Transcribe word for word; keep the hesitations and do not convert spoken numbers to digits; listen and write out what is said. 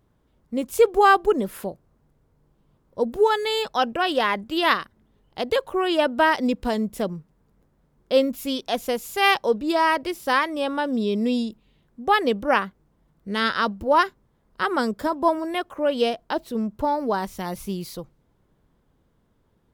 ne tiboa bu ne fo. Obuo ne ɔdɔ yɛ ade a ɛde koro yɛ ba nipa ntam. Enti ɛsɛ sɛ obiara de saa nneɛma mmienu yi bɔ ne bra na aboa ama nkabom ne koro yɛ atumpɔn wɔ asase yi so.